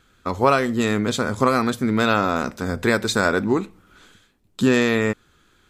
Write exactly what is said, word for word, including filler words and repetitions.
χώραγαν μέσα, μέσα στην ημέρα τρία τέσσερα Red Bull και